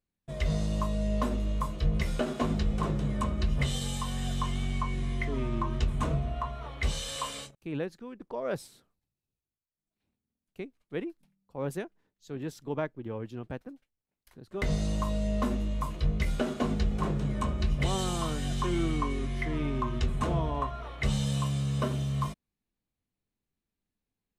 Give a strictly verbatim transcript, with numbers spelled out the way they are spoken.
Okay, let's go into chorus. Okay, ready? Chorus here. So just go back with your original pattern. Let's go. One, two, three, four.